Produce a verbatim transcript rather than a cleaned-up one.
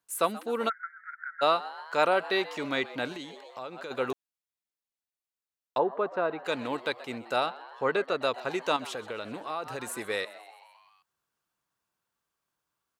ಸಂಪೂರ್ಣ ಕರಾಟೆ ಕ್ಯುಮೈಟ್ನಲ್ಲಿ ಅಂಕಗಳು ಔಪಚಾರಿಕ ನೋಟಕ್ಕಿಂತ ಹೊಡೆತದ ಫಲಿತಾಂಶಗಳನ್ನು ಆಧರಿಸಿವೆ.